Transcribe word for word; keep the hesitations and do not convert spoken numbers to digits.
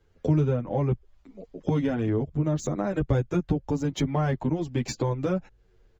qo'lidan olib qo'ygani yo'q bu narsani. Ayni paytda to'qqizinchi may kuni O'zbekistonda